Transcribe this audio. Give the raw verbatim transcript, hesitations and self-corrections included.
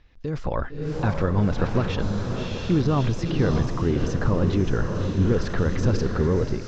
Therefore, after a moment's reflection, he resolved to secure Miss Greaves' coadjutor and risk her excessive garrulity.